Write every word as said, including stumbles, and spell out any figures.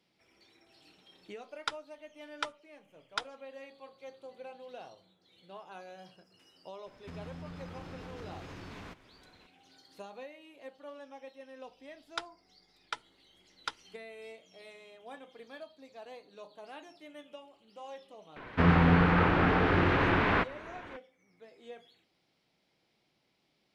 Y otra cosa que tienen los piensos, que ahora veréis por qué estos granulados. No, eh, os lo explicaré por qué son granulados. ¿Sabéis el problema que tienen los piensos? Que, eh, bueno, primero explicaré. Los canarios tienen do, dos estómagos. Y el, y el,